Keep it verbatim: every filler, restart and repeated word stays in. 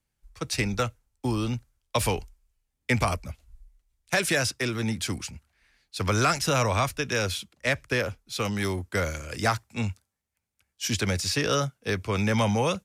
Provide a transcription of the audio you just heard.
på Tinder uden at få en partner. halvfjerds elleve ni tusind. Så hvor lang tid har du haft det der app der, som jo gør jagten systematiseret øh, på en nemmere måde?